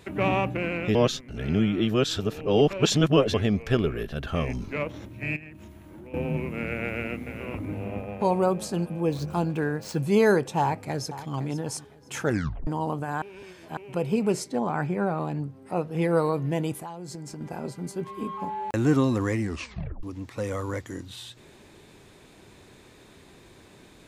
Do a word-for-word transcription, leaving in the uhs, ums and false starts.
He was, and he knew he was, so the oh, listen to words for him pilloried at home. Paul Robeson was under severe attack as a communist, true, and all of that. Uh, but he was still our hero, and a hero of many thousands and thousands of people. A little, the radio wouldn't play our records.